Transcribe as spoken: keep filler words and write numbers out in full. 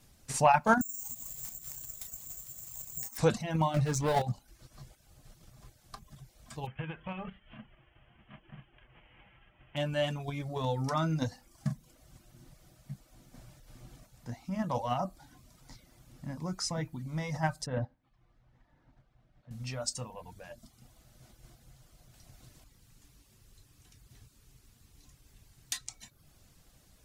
flapper. Put him on his little little pivot post. And then we will run the, the handle up. And it looks like we may have to adjust it a little bit.